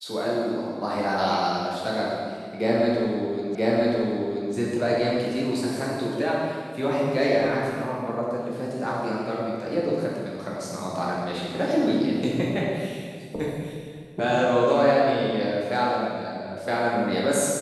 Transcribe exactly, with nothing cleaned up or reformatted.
سؤال والله لا اشتغل جامد وجامد ونزلت بقى جيم كتير وسخنت وبتاع. في واحد جاي انا عارف ان هو المرات اللي فاتت عاوز يهجرني بتاع، يا دوب خدت منه خمس نقط على الماشي كده حلوين يعني. فالموضوع يعني فعلا فعلا مريح. بس